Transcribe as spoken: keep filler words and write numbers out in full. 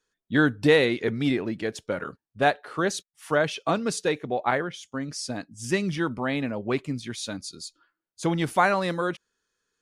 your day immediately gets better. That crisp, fresh, unmistakable Irish Spring scent zings your brain and awakens your senses. So when you finally emerge